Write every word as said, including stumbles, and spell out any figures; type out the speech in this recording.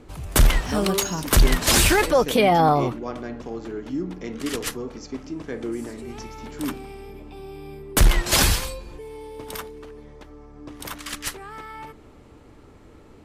Helicopter. Triple kill. one nine four zero U and date of birth is fifteenth February nineteen sixty-three.